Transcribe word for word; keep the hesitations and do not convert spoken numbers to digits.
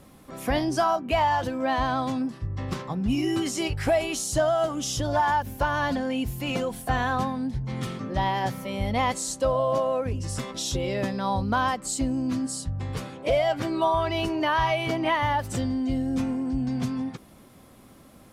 Friends all gather round on Music Craze Social. I finally feel found, laughing at stories, sharing all my tunes, every morning, night, and afternoon.